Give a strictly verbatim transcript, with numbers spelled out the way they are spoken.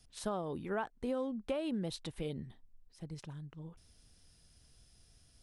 "So you're at the old game, Mister Finn," said his landlord.